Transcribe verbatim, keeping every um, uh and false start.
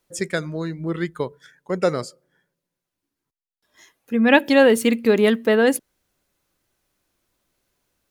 mexican muy, muy rico. Cuéntanos. Primero quiero decir que Uriel Pedo es